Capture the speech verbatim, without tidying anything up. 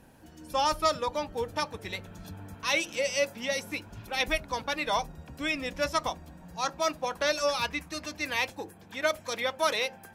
शह शह लोकों को ठकुथिले। आईएएवीआईसी प्राइवेट कंपनी रो दुई निर्देशक अर्पण पटेल और आदित्य ज्योति नायक को गिरफ्त करिया परे